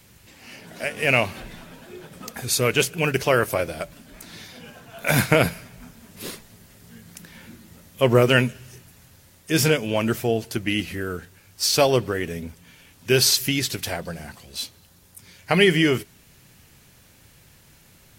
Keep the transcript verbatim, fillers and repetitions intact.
You know, so just wanted to clarify that. Oh, brethren, isn't it wonderful to be here celebrating this Feast of Tabernacles? How many of you have